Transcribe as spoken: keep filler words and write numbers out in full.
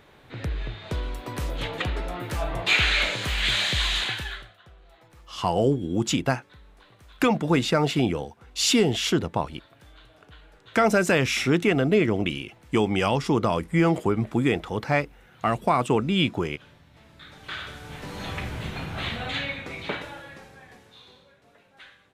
毫无忌惮，更不会相信有现世的报应。刚才在十殿的内容里有描述到冤魂不愿投胎而化作厉鬼，